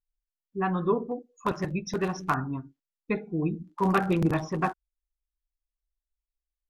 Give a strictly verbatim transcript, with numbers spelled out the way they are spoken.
L'anno dopo fu al servizio della Spagna, per cui combatté in diverse battaglie.